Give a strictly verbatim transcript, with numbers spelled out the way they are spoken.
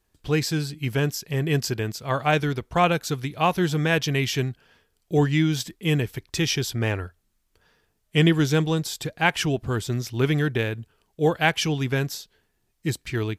Places, events, and incidents are either the products of the author's imagination or used in a fictitious manner. Any resemblance to actual persons, living or dead, or actual events is purely